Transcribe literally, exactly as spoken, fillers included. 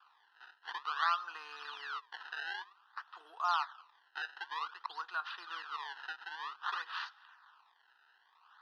שגרם לתרועה, והייתי קוראת לה אפילו איזה ספר כיף.